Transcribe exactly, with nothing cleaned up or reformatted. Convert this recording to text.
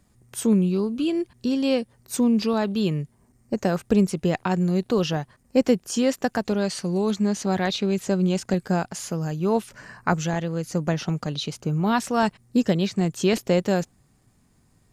цуньюбин или цунжуабин. Это, в принципе, одно и то же. Это тесто, которое сложно сворачивается в несколько слоев, обжаривается в большом количестве масла. И, конечно, тесто — это